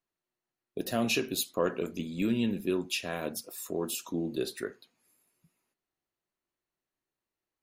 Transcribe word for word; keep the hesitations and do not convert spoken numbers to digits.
The township is part of the Unionville-Chadds Ford School District.